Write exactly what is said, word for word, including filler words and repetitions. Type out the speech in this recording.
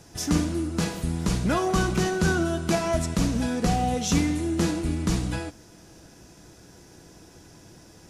True, no one can look as good as you.